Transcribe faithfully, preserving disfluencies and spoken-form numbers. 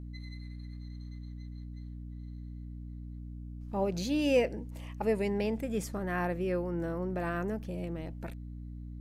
Oggi avevo in mente di suonarvi un, un brano che mi è particolarmente